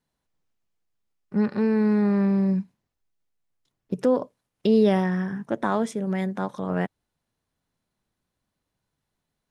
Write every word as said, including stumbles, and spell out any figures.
Mhm. Itu iya, aku tahu sih, lumayan tahu kalau we